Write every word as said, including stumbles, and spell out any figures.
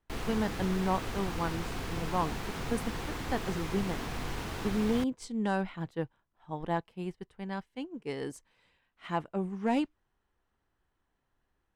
women are not the ones in the wrong, because the fact that as women, we need to know how to hold our keys between our fingers, have a rape